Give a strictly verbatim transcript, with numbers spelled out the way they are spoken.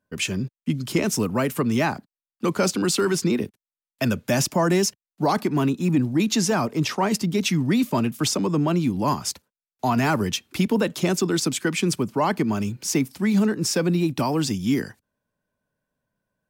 you can cancel it right from the app. No customer service needed. And the best part is, Rocket Money even reaches out and tries to get you refunded for some of the money you lost. On average, people that cancel their subscriptions with Rocket Money save three hundred seventy-eight dollars a year.